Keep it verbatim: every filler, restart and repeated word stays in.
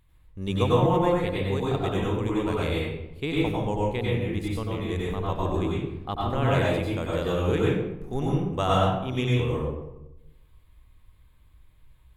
নিগমৰ বাবে কেনেকৈ আবেদন কৰিব লাগে সেই সম্পৰ্কে নিৰ্দিষ্ট নিৰ্দেশনা পাবলৈ আপোনাৰ ৰাজ্যিক কাৰ্যালয়লৈ ফোন বা ইমেইল কৰক।